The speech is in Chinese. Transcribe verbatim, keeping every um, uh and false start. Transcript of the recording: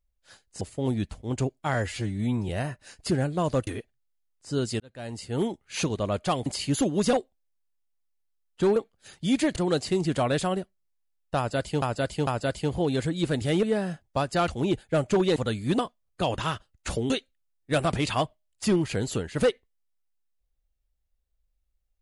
风雨同舟二十余年，竟然落到这，自己的感情受到了丈夫起诉无效。周英一致中的亲戚找来商量，大家听大家听大家听后也是义愤填膺，把家同意让周艳夫的余闹告他重罪，让他赔偿精神损失费。